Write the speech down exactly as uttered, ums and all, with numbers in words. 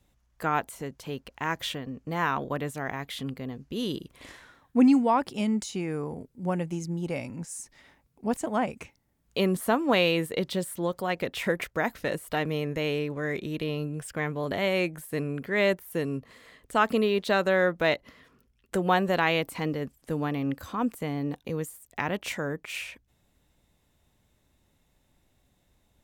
got to take action now. What is our action going to be? When you walk into one of these meetings, what's it like? In some ways, it just looked like a church breakfast. I mean, they were eating scrambled eggs and grits and talking to each other. But the one that I attended, the one in Compton, it was at a church.